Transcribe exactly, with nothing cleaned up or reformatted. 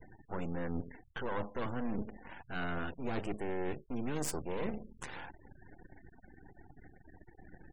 보이는 그 어떠한 어, 이야기들 이면 속에